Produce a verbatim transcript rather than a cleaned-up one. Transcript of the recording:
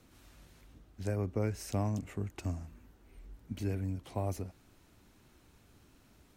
They were both silent for a time, observing the plaza.